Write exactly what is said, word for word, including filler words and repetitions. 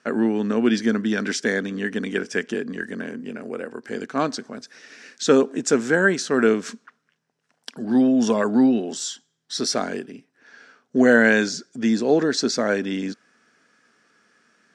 rule. Nobody's going to be understanding. You're going to get a ticket and you're going to, you know, whatever, pay the consequence. So it's a very sort of rules are rules society. Whereas these older societies,